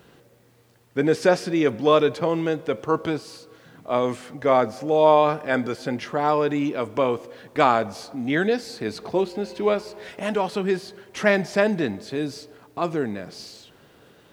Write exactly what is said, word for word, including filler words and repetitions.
The necessity of blood atonement, the purpose of God's law, and the centrality of both God's nearness, his closeness to us, and also his transcendence, his otherness.